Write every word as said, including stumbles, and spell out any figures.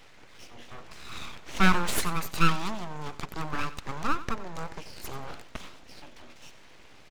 Хорошее настроение мне поднимает много-много сил.